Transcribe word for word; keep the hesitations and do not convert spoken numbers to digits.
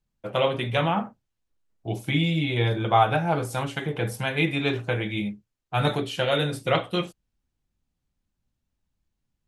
طلبة الجامعة، وفي اللي بعدها بس انا مش فاكر كانت اسمها ايه، دي للخريجين. انا كنت شغال انستراكتور.